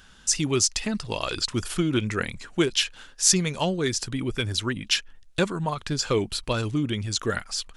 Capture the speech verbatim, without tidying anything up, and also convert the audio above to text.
He was tantalized with food and drink, which, seeming always to be within his reach, ever mocked his hopes by eluding his grasp.